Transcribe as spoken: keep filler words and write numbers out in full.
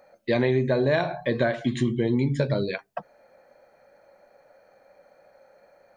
janari taldea eta itzulpengintza taldea.